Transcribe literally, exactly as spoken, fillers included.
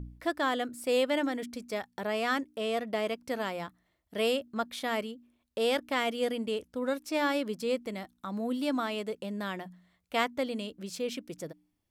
ദീർഘകാലം സേവനമനുഷ്ഠിച്ച Ryan air ഡയറക്ടറായ ray McSharry, air കാരിയറിന്റെ തുടർച്ചയായ വിജയത്തിന് അമൂല്യമായത് എന്നാണ് കാത്തലിനെ വിശേഷിപ്പിച്ചത്.